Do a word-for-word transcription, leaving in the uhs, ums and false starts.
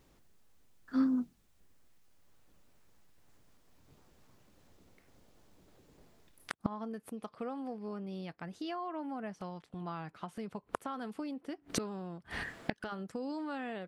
아, 근데 진짜 그런 부분이 약간 히어로물에서 정말 가슴이 벅차는 포인트? 좀 약간 도움을